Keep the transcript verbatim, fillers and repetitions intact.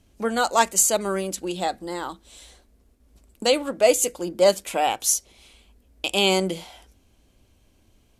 were not like the submarines we have now. They were basically death traps. And